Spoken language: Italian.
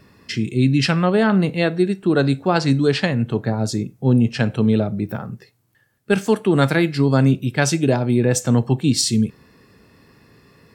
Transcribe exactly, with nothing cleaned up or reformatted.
e i diciannove anni è addirittura di quasi duecento casi ogni centomila abitanti. Per fortuna tra i giovani i casi gravi restano pochissimi.